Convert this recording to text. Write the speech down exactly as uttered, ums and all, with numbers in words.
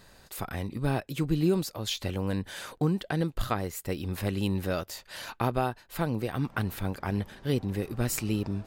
Verein über Jubiläumsausstellungen und einem Preis, der ihm verliehen wird. Aber fangen wir am Anfang an, reden wir übers Leben